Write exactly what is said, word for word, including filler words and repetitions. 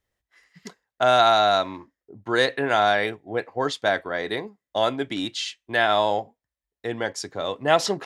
Um, Britt and I went horseback riding on the beach now in Mexico. Now some